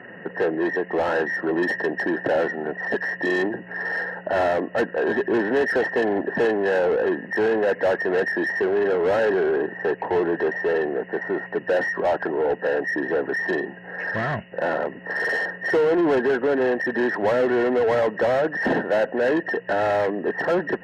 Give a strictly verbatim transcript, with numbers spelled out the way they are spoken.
with the Music Lives released in two thousand sixteen. Um, it was an interesting thing, uh, during that documentary, Serena Ryder is quoted as saying that this is the best rock and roll band she's ever seen. Wow. Um, so anyway, they're going to introduce Wilder and the Wild Dogs that night. Um, it's hard to